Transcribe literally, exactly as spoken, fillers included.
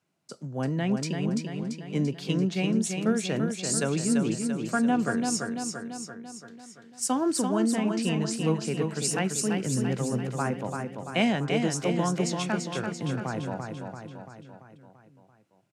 one nineteen in the King James Version, so unique for numbers. Psalms one nineteen is located precisely in the middle of the Bible, and it is the longest chapter in the Bible.